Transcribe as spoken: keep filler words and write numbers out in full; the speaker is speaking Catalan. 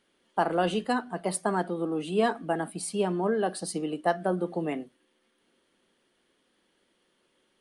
Per lògica, aquesta metodologia beneficia molt l'accessibilitat del document.